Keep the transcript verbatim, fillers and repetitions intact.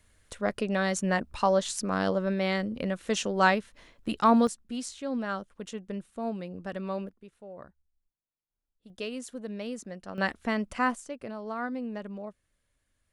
to recognize in that polished smile of a man in official life the almost bestial mouth which had been foaming but a moment before. He gazed with amazement on that fantastic and alarming metamorphosis